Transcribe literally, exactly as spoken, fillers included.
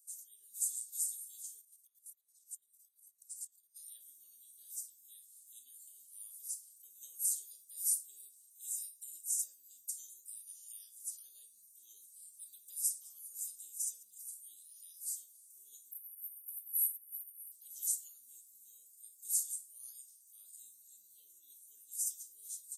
Illustrator. And this is this is a feature that every one of you guys can get in your home office. But notice here the best bid is at eight seventy-two and a half. It's highlighted in blue, and the best offer is at eight seventy-three and a half. So we're looking at a, at a penny spread here. I just want to make note that this is why uh, in in lower liquidity situations